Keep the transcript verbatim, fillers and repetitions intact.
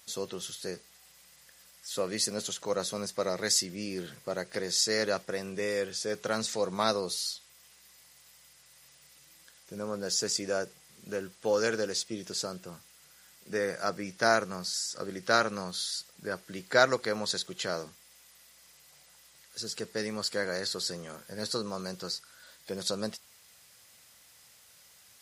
nosotros usted suavice nuestros corazones para recibir, para crecer, aprender, ser transformados. Tenemos necesidad del poder del Espíritu Santo, de habilitarnos, habilitarnos, de aplicar lo que hemos escuchado. Eso es que pedimos que haga eso, Señor, en estos momentos, que nuestra mente